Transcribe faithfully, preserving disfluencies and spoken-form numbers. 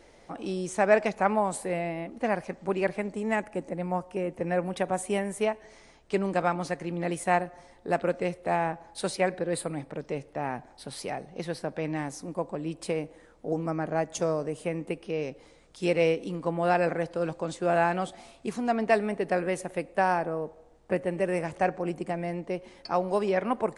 Y saber que estamos eh, en la República Argentina, que tenemos que tener mucha paciencia, que nunca vamos a criminalizar la protesta social, pero eso no es protesta social, eso es apenas un cocoliche o un mamarracho de gente que quiere incomodar al resto de los conciudadanos y fundamentalmente tal vez afectar o pretender desgastar políticamente a un gobierno porque